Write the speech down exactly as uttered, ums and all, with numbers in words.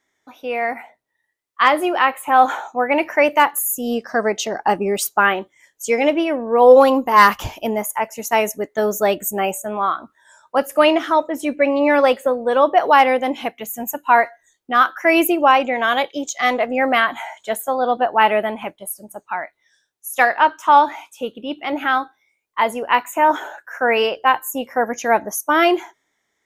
here. As you exhale, we're going to create that C curvature of your spine. So you're going to be rolling back in this exercise with those legs nice and long. What's going to help is you bringing your legs a little bit wider than hip distance apart. Not crazy wide. You're not at each end of your mat, just a little bit wider than hip distance apart. Start up tall. Take a deep inhale. As you exhale, create that C curvature of the spine.